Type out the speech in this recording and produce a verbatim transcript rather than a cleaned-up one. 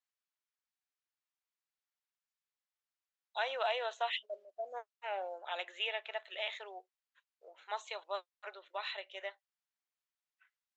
ايوه ايوه صح، لما كانوا على جزيرة كده في الاخر و... وفي مصيف برضه في بحر كده.